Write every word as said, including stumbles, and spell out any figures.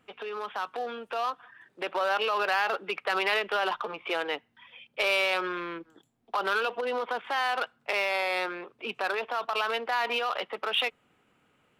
estuvimos a punto de poder lograr dictaminar en todas las comisiones. Eh, cuando no lo pudimos hacer eh, y perdió estado parlamentario, este proyecto